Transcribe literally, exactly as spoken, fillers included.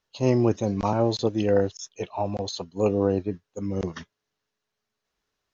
Came within miles of the Earth, it almost obliterated the Moon.